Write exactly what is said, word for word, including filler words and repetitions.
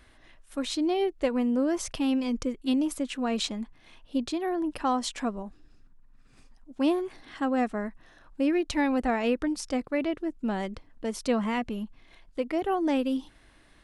For she knew that when Louis came into any situation, he generally caused trouble. When, however, we returned with our aprons decorated with mud, but still happy, the good old lady